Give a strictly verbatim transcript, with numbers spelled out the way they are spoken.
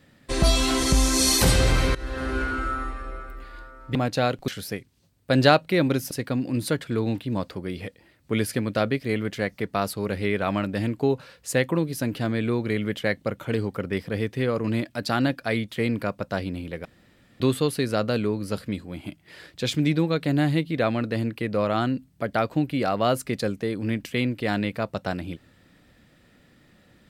समाचार कुछ से पंजाब के अमृतसर से कम उनसठ लोगों की मौत हो गई है। पुलिस के मुताबिक रेलवे ट्रैक के पास हो रहे रावण दहन को सैकड़ों की संख्या में लोग रेलवे ट्रैक पर खड़े होकर देख रहे थे और उन्हें अचानक आई ट्रेन का पता ही नहीं लगा। दो सौ से ज़्यादा लोग जख्मी हुए हैं। चश्मदीदों का कहना है कि रावण दहन के दौरान पटाखों की आवाज़ के चलते उन्हें ट्रेन के आने का पता नहीं